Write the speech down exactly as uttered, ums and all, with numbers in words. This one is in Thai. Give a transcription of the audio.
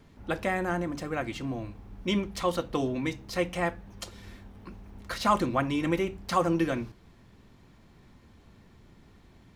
แล้วแก้หน้าเนี่ยมันใช้เวลากี่ชั่วโมงนี่เช่าสตูไม่ใช่แค่เช่าถึงวันนี้นะไม่ได้เช่าทั้งเดือน